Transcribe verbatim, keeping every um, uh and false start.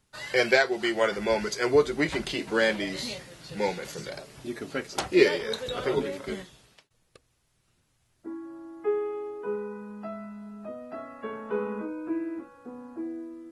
And that will be one of the moments. And we'll, we can keep Brandy's moment from that. You can fix it. Yeah, yeah. I think we'll be good.